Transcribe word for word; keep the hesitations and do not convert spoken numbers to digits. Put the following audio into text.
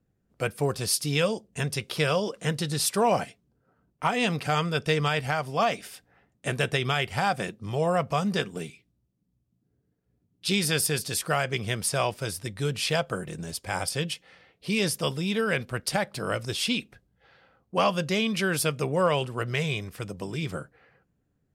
but for to steal, and to kill, and to destroy. I am come that they might have life, and that they might have it more abundantly. Jesus is describing himself as the good shepherd in this passage. He is the leader and protector of the sheep, while the dangers of the world remain for the believer.